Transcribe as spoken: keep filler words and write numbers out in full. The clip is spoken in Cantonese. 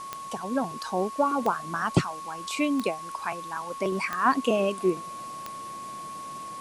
九龍土瓜灣碼頭圍村洋葵樓地下嘅園